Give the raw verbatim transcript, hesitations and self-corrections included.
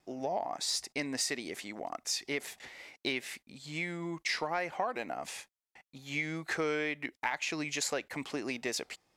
lost in the city if you want. If if you try hard enough, you could actually just like completely disappear.